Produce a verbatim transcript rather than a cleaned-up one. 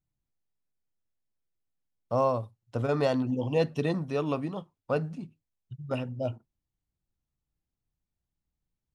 اه انت فاهم، يعني الاغنيه الترند يلا بينا ودي. بحبها.